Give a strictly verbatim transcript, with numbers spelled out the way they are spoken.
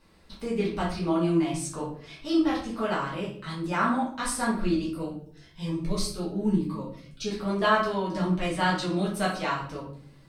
del patrimonio UNESCO e in particolare andiamo a San Quirico. È un posto unico, circondato da un paesaggio mozzafiato.